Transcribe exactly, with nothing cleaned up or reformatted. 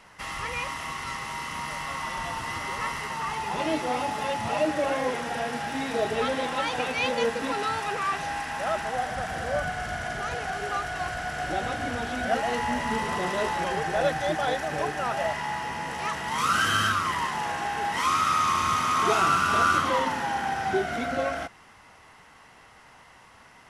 Hannes, du hast einen Teil verloren in deinem Flieger. Der junge Mann hat gesehen, dass du verloren hast. Ja, wo hast du das verloren? Meine Unwaffe. Ja, mach die Maschine ja. Alles gut mit dem Verhalt. Ja, dann geh mal hin und guck nachher. Ja. Ja, danke schön. Den Kinder.